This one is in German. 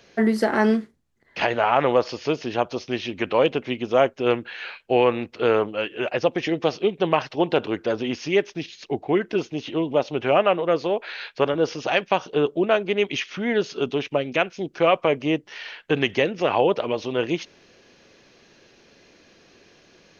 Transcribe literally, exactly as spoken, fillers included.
Analyse an. Keine Ahnung, was das ist. Ich habe das nicht gedeutet, wie gesagt. Ähm, und ähm, äh, als ob ich irgendwas, irgendeine Macht runterdrückt. Also ich sehe jetzt nichts Okkultes, nicht irgendwas mit Hörnern oder so, sondern es ist einfach äh, unangenehm. Ich fühle es, äh, durch meinen ganzen Körper geht äh, eine Gänsehaut, aber so eine